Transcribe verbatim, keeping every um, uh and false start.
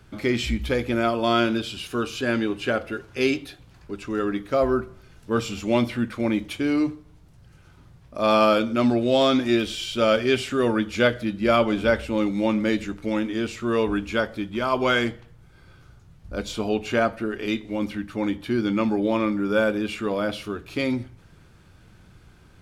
In case you take an outline, this is First Samuel chapter eight, which we already covered, verses one through twenty-two. Uh, number one is uh, Israel rejected Yahweh. There's actually only one major point. Israel rejected Yahweh. That's the whole chapter, eight, one through twenty-two. The number one under that, Israel asked for a king.